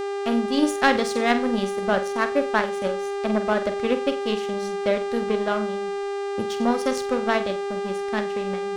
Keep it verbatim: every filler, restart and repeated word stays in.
And these are the ceremonies about sacrifices and about the purifications thereto belonging, which Moses provided for his countrymen.